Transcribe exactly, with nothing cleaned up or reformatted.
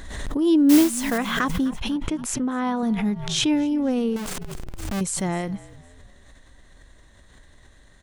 We miss her happy painted smile and her cheery ways, I said.